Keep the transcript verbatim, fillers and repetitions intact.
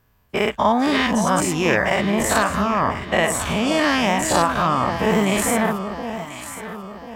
It only has one year and it's a home. That's K I S dot com.